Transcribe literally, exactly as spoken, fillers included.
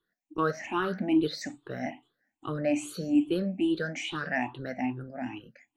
Roedd rhaid mynd i'r swper, a wnes i ddim byd ond siarad, meddai fy ngwraig.